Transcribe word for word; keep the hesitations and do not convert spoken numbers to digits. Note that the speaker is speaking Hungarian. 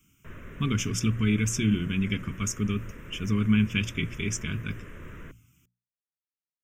Magas oszlopaira szőlővenyige kapaszkodott, s az ormán fecskék fészkeltek.